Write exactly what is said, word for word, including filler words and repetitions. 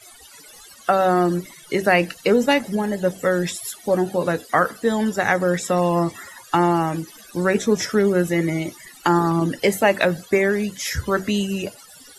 Um, it's like, it was like one of the first quote unquote like art films I ever saw. Um, Rachel True is in it. Um, it's like a very trippy